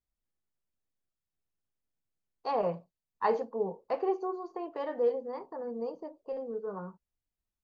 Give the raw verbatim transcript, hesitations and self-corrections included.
É. Aí, tipo, é que eles usam os temperos deles, né? Que eu nem sei o que eles usam lá.